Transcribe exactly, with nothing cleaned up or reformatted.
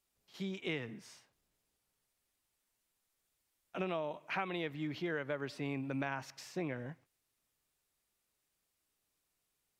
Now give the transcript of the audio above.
He is. I don't know how many of you here have ever seen The Masked Singer.